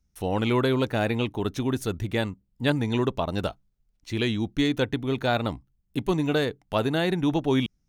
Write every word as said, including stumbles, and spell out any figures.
ഫോണിലൂടെയുള്ള കാര്യങ്ങൾ കുറച്ചുകൂടി ശ്രദ്ധിക്കാൻ ഞാൻ നിങ്ങളോട് പറഞ്ഞതാ. ചില യു. പി. ഐ. തട്ടിപ്പുകൾ കാരണം ഇപ്പൊ നിങ്ങടെ പതിനായിരം രൂപ പോയി.